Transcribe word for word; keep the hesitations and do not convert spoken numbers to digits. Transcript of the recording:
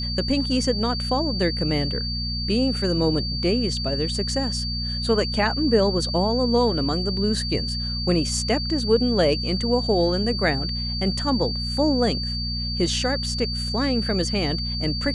The Pinkies had not followed their commander, being for the moment dazed by their success, so that Captain Bill was all alone among the Blueskins when he stepped his wooden leg into a hole in the ground and tumbled full length, his sharp stick flying from his hand and pricking